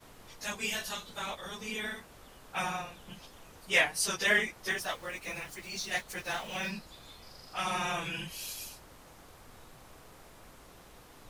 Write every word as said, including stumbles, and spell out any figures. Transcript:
that we had talked about earlier. Um, yeah, so there, there's that word again, aphrodisiac, for that one. Um,